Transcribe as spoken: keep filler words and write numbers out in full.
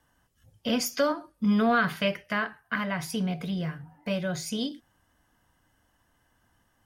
Esto no afecta a la simetría, pero sí